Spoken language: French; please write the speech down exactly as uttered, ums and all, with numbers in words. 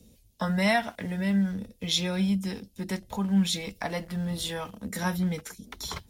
En mer, le même géoïde peut être prolongé à l'aide de mesures gravimétriques.